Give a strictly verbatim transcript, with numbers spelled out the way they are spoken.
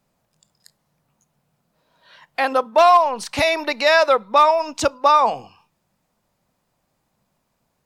And the bones came together, bone to bone.